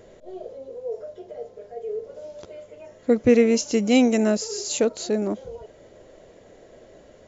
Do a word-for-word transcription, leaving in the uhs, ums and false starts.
как перевести деньги на счет сыну